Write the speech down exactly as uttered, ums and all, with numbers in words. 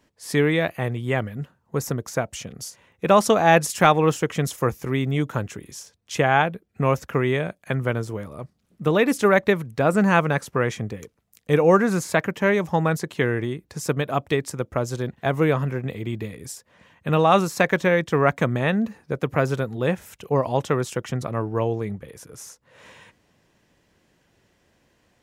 Syria, and Yemen, with some exceptions. It also adds travel restrictions for three new countries, Chad, North Korea, and Venezuela. The latest directive doesn't have an expiration date. It orders the Secretary of Homeland Security to submit updates to the president every one hundred eighty days and allows the secretary to recommend that the president lift or alter restrictions on a rolling basis.